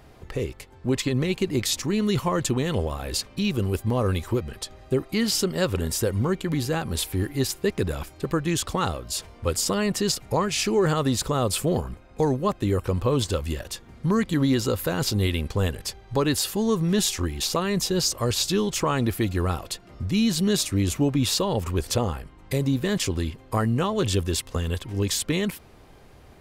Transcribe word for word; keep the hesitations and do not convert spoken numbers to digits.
opaque, which can make it extremely hard to analyze even with modern equipment. There is some evidence that Mercury's atmosphere is thick enough to produce clouds, but scientists aren't sure how these clouds form or what they are composed of yet. Mercury is a fascinating planet, but it's full of mysteries scientists are still trying to figure out. These mysteries will be solved with time, and eventually our knowledge of this planet will expand